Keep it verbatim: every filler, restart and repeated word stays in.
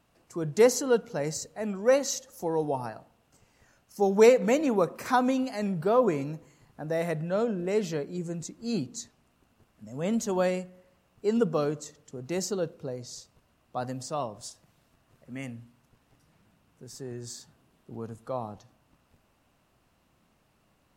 to a desolate place and rest for a while. For where many were coming and going, and they had no leisure even to eat. And they went away in the boat to a desolate place by themselves. Amen. This is the word of God.